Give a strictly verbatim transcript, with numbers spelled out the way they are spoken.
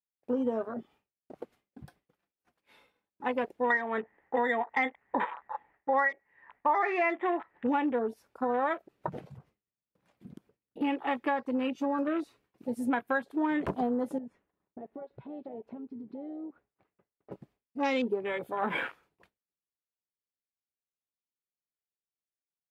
bleed over. I got Oreo, Oreo and or, Oriental Wonders color. And I've got the Nature Wonders. This is my first one, and this is my first page I attempted to do. I didn't get very far.